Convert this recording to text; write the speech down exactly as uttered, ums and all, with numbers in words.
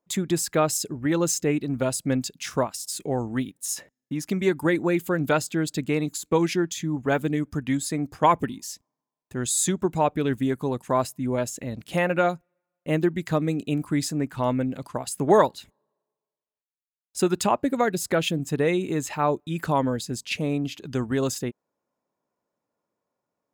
to discuss real estate investment trusts, or REITs. These can be a great way for investors to gain exposure to revenue-producing properties. They're a super popular vehicle across the U S and Canada, and they're becoming increasingly common across the world. So the topic of our discussion today is how e-commerce has changed the real estate.